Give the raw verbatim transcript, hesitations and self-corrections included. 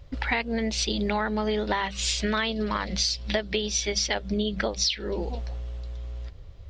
Pregnancy normally lasts nine months, the basis of Naegele's rule.